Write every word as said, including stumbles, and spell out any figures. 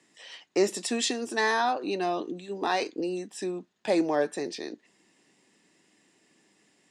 Institutions now, you know, you might need to pay more attention.